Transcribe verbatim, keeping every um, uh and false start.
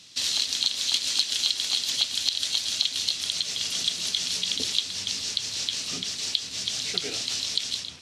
Should be enough.